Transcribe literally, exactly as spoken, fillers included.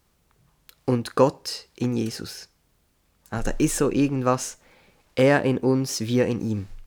und Gott in Jesus. Also da ist so irgendwas, er in uns, wir in ihm.